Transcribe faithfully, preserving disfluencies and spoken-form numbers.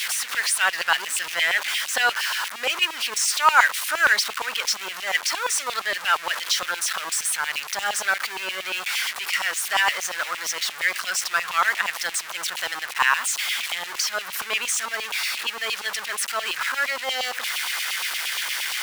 super excited about this event. So maybe we can start first, before we get to the event, tell us a little bit about what the Children's Home Society does in our community, because that is an organization very close to my heart. I have done some things with them in the past. And so for maybe somebody, even though you've lived in Pensacola, you've heard of it,